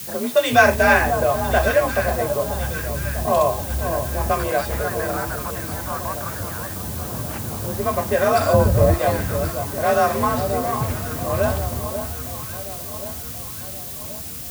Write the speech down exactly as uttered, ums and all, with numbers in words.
Mi sto divertendo. Dai, vediamo sta categoria. Oh, oh, quanta mira sempre buona. Ultima partita, radar, oh, vediamo. Radar massimo.